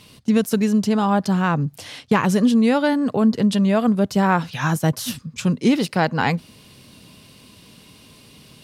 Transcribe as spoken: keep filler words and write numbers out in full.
die wir zu diesem Thema heute haben. Ja, also Ingenieurin und Ingenieurin wird ja, ja seit schon Ewigkeiten eigentlich